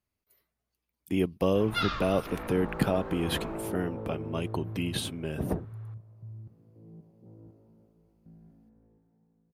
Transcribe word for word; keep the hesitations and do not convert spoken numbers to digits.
The above about the third copy is confirmed by Michael D. Smith.